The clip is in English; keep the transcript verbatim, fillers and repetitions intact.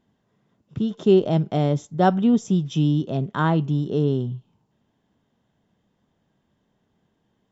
P K M S W C G and I D A